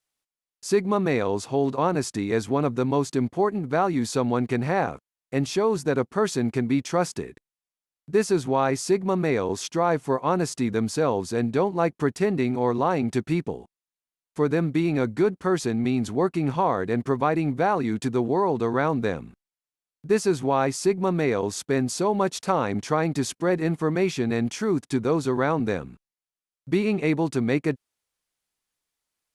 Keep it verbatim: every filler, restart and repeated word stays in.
Sigma males hold honesty as one of the most important values someone can have, and shows that a person can be trusted. This is why Sigma males strive for honesty themselves and don't like pretending or lying to people. For them, being a good person means working hard and providing value to the world around them. This is why Sigma males spend so much time trying to spread information and truth to those around them. Being able to make a